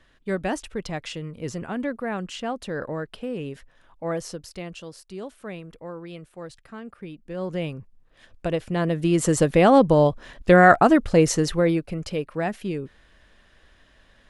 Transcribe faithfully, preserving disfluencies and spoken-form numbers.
Your best protection is an underground shelter or cave, or a substantial steel-framed or reinforced concrete building. But if none of these is available, there are other places where you can take refuge.